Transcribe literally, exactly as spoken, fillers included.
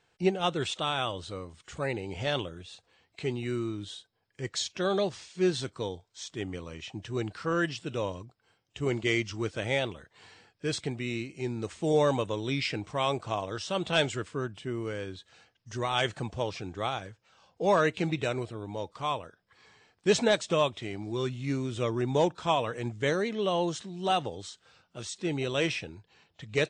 In other styles of training, handlers can use external physical stimulation to encourage the dog to engage with the handler. This can be in the form of a leash and prong collar, sometimes referred to as drive compulsion drive, or it can be done with a remote collar. This next dog team will use a remote collar and very low levels of stimulation to get